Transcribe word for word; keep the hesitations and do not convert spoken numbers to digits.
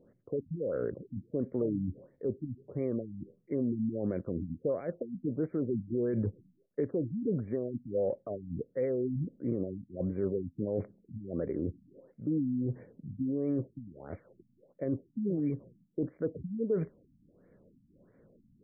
prepared. Simply, it just came out in the moment from him. So I think that this is a good, it's a good example of A, you know, observational remedy, B, being fast, and C, it's the kind of